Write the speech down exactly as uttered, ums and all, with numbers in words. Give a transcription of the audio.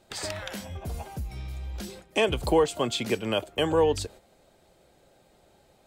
And of course, once you get enough emeralds